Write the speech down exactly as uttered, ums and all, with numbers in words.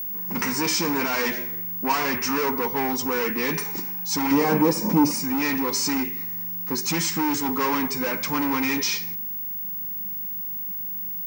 the position that I, why I drilled the holes where I did. So when you add this piece to the end, you'll see, because two screws will go into that twenty-one inch